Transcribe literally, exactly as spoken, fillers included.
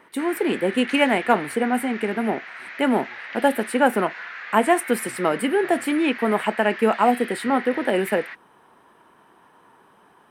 上手にでききれないかもしれませんけれども、でも私たちがそのアジャストしてしまう、自分たちにこの働きを合わせてしまうということは許されて